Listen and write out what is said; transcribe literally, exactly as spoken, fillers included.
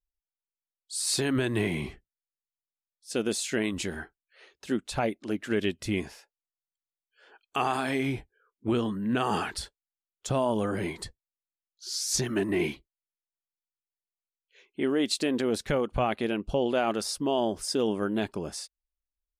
"Simony," said the stranger through tightly gritted teeth. "I will not tolerate simony." He reached into his coat pocket and pulled out a small silver necklace.